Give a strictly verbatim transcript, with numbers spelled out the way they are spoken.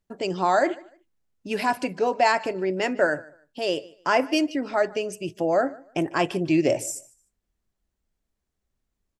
something hard, you have to go back and remember, hey, I've been through hard things before and I can do this.